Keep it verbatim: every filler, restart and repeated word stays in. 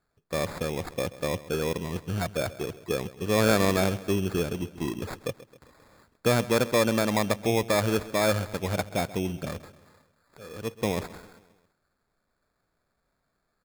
taas sellaista, että olette journalistin häpeäpilkkuja, mutta se on hienoa nähdä, että ihmisiäkin kiinnostaa. Tähän kertoo nimenomaan, että puhutaan hyvistä aiheista, kun herättää tunteita. Ehdottomasti.